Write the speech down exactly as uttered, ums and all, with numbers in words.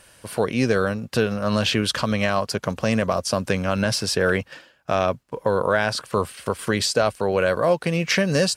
before either, and to, unless she was coming out to complain about something unnecessary, uh, or, or ask for, for free stuff or whatever. Oh, can you trim this?